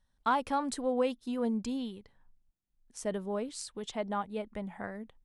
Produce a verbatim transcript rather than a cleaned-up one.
"I come to awake you indeed," said a voice which had not yet been heard.